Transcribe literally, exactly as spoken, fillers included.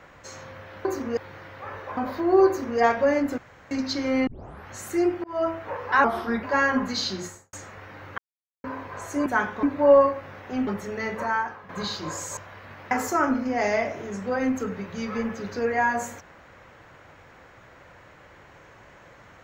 On food, we are going to be teaching simple African dishes and simple intercontinental dishes. My son here is going to be giving tutorials